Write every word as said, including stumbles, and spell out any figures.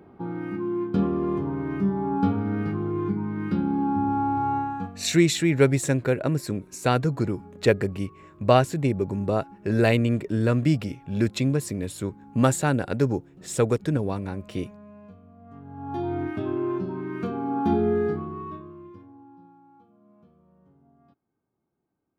ꯁ꯭ꯔꯤ ꯁ꯭ꯔꯤ ꯔꯕꯤ ꯁꯪꯀꯔ ꯑꯃꯁꯨꯡ ꯁꯥꯙꯨꯒꯨꯔꯨ ꯖꯒꯒꯤ ꯕꯥꯁꯨꯗꯦꯕꯒꯨꯝꯕ ꯂꯥꯏꯅꯤꯡ ꯂꯝꯕꯤꯒꯤ ꯂꯨꯆꯤꯡꯕꯁꯤꯡꯅꯁꯨ ꯃꯁꯥꯟꯅ ꯑꯗꯨꯕꯨ ꯁꯧꯒꯠꯇꯨꯅ ꯋꯥ ꯉꯥꯡꯈꯤ꯫